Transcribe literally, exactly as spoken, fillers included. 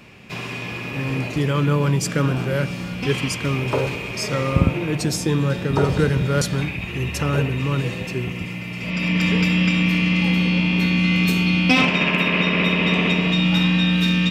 And you don't know when he's coming back, if he's coming back. So uh, it just seemed like a real good investment in time and money too.